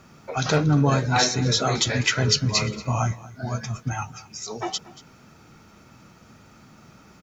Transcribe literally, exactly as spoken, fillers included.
I don't know why these things are to be transmitted by word of mouth, he thought.